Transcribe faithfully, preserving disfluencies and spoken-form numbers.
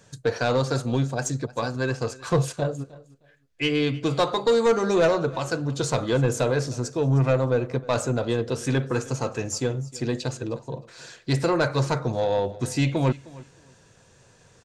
despejados, es muy fácil que puedas ver esas cosas. Y pues tampoco vivo en un lugar donde pasen muchos aviones, ¿sabes? O sea, es como muy raro ver que pase un avión, entonces sí le prestas atención, sí le echas el ojo. Y esta era una cosa como, pues sí, como